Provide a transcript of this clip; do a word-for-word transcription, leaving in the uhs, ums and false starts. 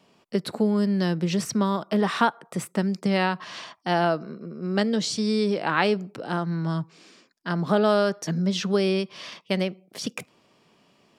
تكون بجسمها إلها حق تستمتع، منه شي عيب أم أم غلط أم مجوي. يعني في